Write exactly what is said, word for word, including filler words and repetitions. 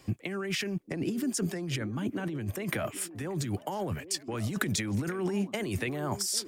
aeration, and even some things you might not even think of. They'll do all of it, while you can do literally anything else.